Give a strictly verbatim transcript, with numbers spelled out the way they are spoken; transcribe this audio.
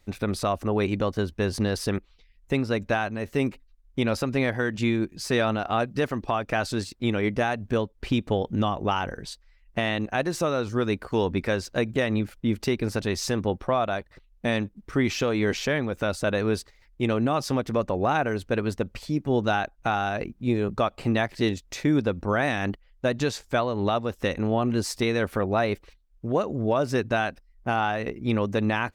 himself and the way he built his business and things like that. And I think, you know, something I heard you say on a, a different podcast was, you know, your dad built people, not ladders. And I just thought that was really cool because, again, you've you've taken such a simple product, and pre-show you're sharing with us that it was, you know, not so much about the ladders, but it was the people that, uh, you know, got connected to the brand that just fell in love with it and wanted to stay there for life. What was it that, uh, you know, the knack